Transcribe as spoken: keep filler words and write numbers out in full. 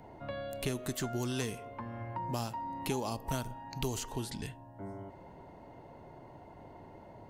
কেউ কিছু বললে বা কেউ আপনার দোষ খুঁজলে।